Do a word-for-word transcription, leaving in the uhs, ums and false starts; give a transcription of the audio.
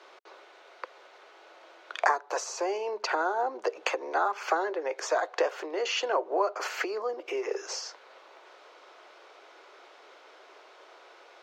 At the same time, they cannot find an exact definition of what a feeling is.